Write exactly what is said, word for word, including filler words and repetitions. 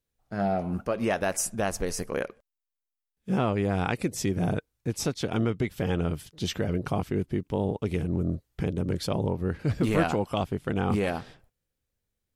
Um, but yeah, that's that's basically it. Oh yeah, I could see that. It's such a, I'm a big fan of just grabbing coffee with people again when pandemic's all over. Yeah. Virtual coffee for now. Yeah.